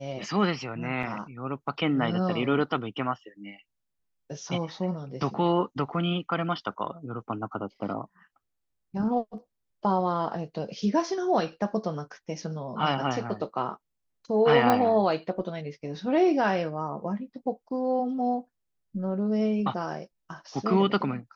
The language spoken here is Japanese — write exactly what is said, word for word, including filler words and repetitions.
え、そうですよね。なんか、ヨーロッパ圏内だったらいろいろ多分行けますよね。うん、え、そう、そうなんですよ。どこ、どこに行かれましたか？ヨーロッパの中だったら。ヨーロッパは、えっと、東の方は行ったことなくて、その、なはいんかチェはいはい。コとか、東はい欧のはいはい。方は行ったことないんですけど、それ以外は割と北欧もノルウェー以あ、外、あ、スウェー北欧とかも、デンも行ったかな。